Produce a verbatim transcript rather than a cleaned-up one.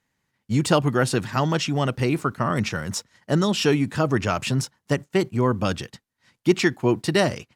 You tell Progressive how much you want to pay for car insurance, and they'll show you coverage options that fit your budget. Get your quote today